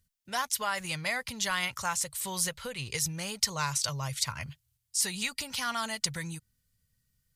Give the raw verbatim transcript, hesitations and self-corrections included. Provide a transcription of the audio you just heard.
That's why the American Giant Classic Full Zip Hoodie is made to last a lifetime, so you can count on it to bring you